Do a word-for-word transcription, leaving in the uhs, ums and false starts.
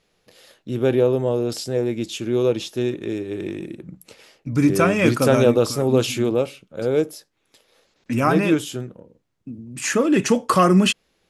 İberya Yarımadası'nı ele geçiriyorlar. İşte e, e, Britanya'ya kadar Britanya adasına yukarı gidiyor. ulaşıyorlar. Evet. Ne Yani diyorsun? şöyle çok karmaşık.